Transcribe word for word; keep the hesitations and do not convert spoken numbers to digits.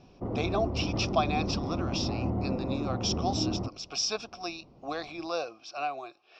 They don't teach financial literacy in the New York school system, specifically where he lives. And I went,